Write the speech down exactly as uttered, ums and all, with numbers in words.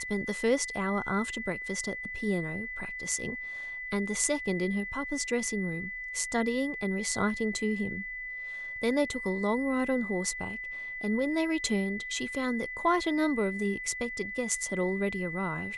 spent the first hour after breakfast at the piano, practicing, and the second in her papa's dressing room, studying and reciting to him. Then they took a long ride on horseback, and when they returned, she found that quite a number of the expected guests had already arrived.